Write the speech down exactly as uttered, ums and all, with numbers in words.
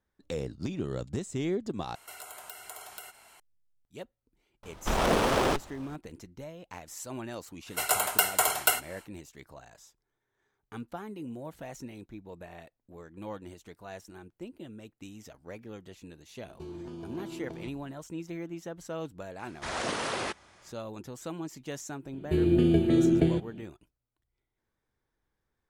and leader of this here democracy. Yep, it's History Month, and today I have someone else we should have talked about in American history class. I'm finding more fascinating people that were ignored in history class, and I'm thinking to make these a regular addition to the show. I'm not sure if anyone else needs to hear these episodes, but I know. So until someone suggests something better, this is what we're doing.